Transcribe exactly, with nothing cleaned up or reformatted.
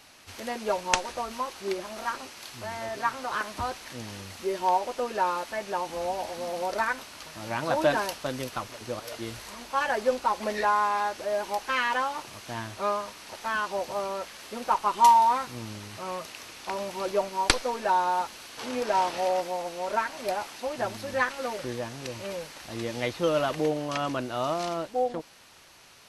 cho nên dòng họ của tôi mất gì ăn rắn, rắn nó ăn hết. Ừ. Vì họ của tôi là tên là họ họ, họ rắn. Họ rắn là tên, là... tên dân tộc gọi là gì? Không có, là dân tộc mình là uh, họ Ca đó. Họ Ca. Ờ, họ Ca, họ, uh, dân tộc là Ho á. Ừ. Ờ, còn họ, dòng họ của tôi là như là hồ hồ hồ rắn vậy đó, suối đồng suối rắn luôn. Suối rắn luôn. Ừ. À, ngày xưa là buôn mình ở buôn